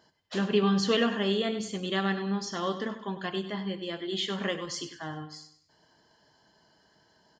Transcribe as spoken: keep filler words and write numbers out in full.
Los bribonzuelos reían y se miraban unos a otros con caritas de diablillos regocijados.